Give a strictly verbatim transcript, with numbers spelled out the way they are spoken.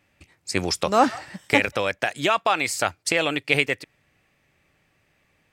sivusto no. kertoo, että Japanissa siellä on nyt kehitetty